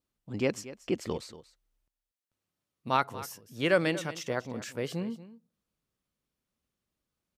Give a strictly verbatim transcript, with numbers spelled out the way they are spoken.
Und jetzt geht's los. Markus, jeder Mensch hat Stärken und Schwächen.